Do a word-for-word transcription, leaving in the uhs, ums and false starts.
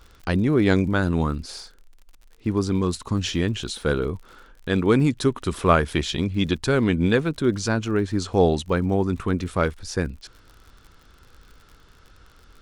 I knew a young man once. He was a most conscientious fellow, and when he took to fly fishing, he determined never to exaggerate his hauls by more than twenty-five percent.